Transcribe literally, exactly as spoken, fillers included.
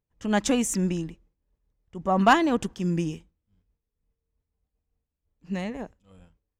tuna choice mbili. Tupambane au tukimbie. Naelewa? Oh, yeah.